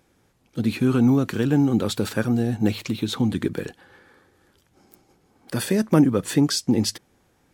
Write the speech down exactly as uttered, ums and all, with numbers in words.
und ich höre nur Grillen und aus der Ferne nächtliches Hundegebell. Da fährt man über Pfingsten ins